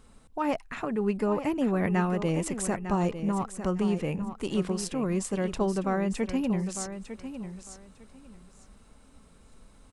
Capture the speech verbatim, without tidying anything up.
Why, how do we go Why, anywhere we nowadays go except nowadays by not except believing by not the evil stories that are told of our entertainers?